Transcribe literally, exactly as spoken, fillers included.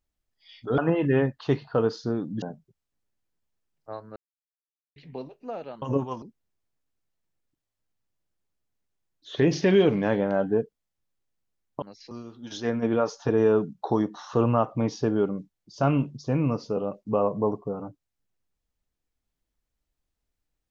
Nane ile kekik arası güzel. Anladım. Peki balıkla aran nasıl? Alabalık. Şey seviyorum ya genelde. Nasıl? Üzerine biraz tereyağı koyup fırına atmayı seviyorum. Sen senin nasıl ara, ba- balıkla aran?